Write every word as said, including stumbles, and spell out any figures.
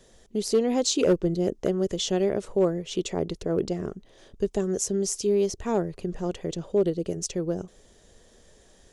No sooner had she opened it than with a shudder of horror she tried to throw it down, but found that some mysterious power compelled her to hold it against her will.